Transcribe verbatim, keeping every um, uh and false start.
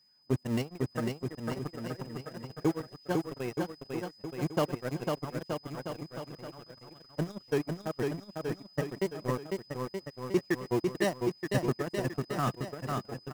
with the name, with the name, with the name, with the name, with the name. It works just the way it works. You tell the rest, you tell the rest, you tell the rest, you tell the rest, and they'll show you, and they'll show you, and they'll show you, or or or it's your, it's that, it's that, it's that, it's that, it's that,